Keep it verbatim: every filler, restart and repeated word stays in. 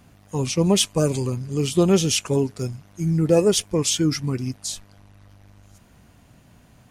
Els homes parlen, les dones escolten, ignorades pels seus marits.